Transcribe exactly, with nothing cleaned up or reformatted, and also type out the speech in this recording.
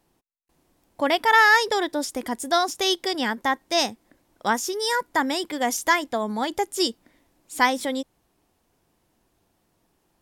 これからアイドルとして活動していくにあたって、わしに合ったメイクがしたいと思い立ち、最初に